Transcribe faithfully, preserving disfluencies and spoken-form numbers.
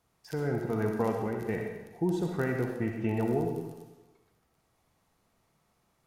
Dentro de Broadway de Who's Afraid of Virginia Woolf?